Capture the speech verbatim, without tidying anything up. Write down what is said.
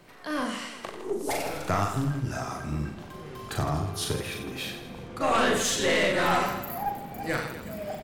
Darin lagen tatsächlich Golfschläger. Ja.